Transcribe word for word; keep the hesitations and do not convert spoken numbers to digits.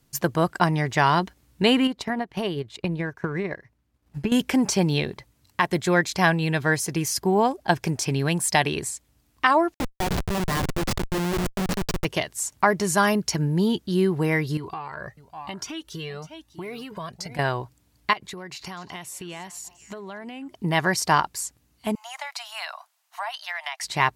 the book on your job, maybe turn a page in your career. Be continued at the Georgetown University School of Continuing Studies. Our professional master's degrees and certificates are designed to meet you where you are and take you where you want to go. At Georgetown S C S, the learning never stops, and neither do you. Write your next chapter